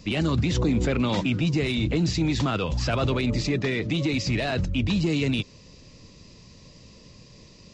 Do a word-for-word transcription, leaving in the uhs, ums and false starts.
Piano, Disco Inferno y D J Ensimismado. Sábado veintisiete, D J Sirat y D J Eni.